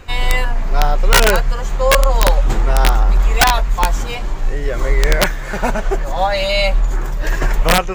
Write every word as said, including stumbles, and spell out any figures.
Nah terus. Nah, terus turun. Nah. Mikirnya apa sih? Iya mikir. Oh eh.